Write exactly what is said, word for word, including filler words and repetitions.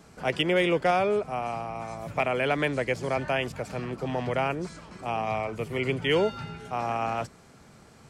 Aquí a nivell local, eh, paral·lelament d'aquests noranta anys que estan commemorant, eh, el dos mil vint-i-u, eh,